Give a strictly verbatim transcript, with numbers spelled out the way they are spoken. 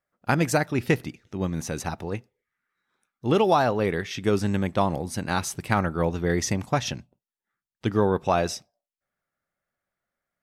I'm exactly fifty, the woman says happily. A little while later, she goes into McDonald's and asks the counter girl the very same question. The girl replies,